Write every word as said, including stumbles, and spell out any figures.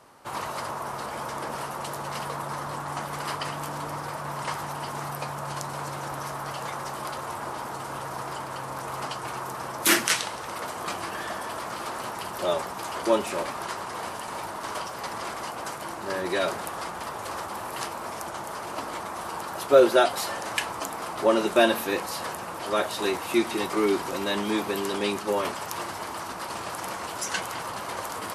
Well, one shot. There you go. I suppose that's one of the benefits of actually shooting a group and then moving the main point.